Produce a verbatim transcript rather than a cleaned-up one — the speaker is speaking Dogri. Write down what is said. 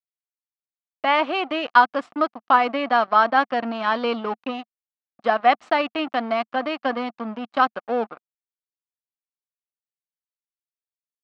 पैहे दे आकस्मक फायदे दा वादा करने आह्‌ले लोकें जां वैबसाइटें कन्नै कदें कदें तुं'दी झत्त होग।